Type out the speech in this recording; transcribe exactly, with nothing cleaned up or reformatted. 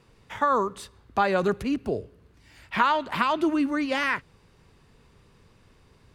hurt by other people? How, how do we react?